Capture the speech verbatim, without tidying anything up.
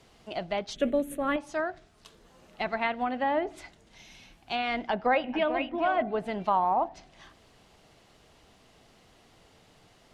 a vegetable slicer. Ever had one of those? And a great deal a great of blood deal. was involved.